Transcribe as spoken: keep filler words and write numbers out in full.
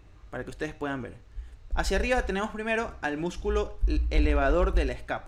para que ustedes puedan ver. Hacia arriba tenemos primero al músculo elevador de la escápula.